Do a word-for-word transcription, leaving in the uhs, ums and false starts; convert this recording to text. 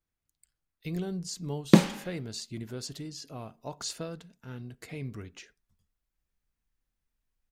England's most famous universities are Oxford and Cambridge.